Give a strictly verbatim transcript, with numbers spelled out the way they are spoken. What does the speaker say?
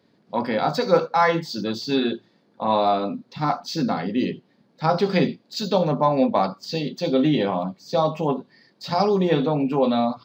OK 啊，这个 I 指的是呃它是哪一列，它就可以自动的帮我们把这这个列哈、啊、是要做插入列的动作呢，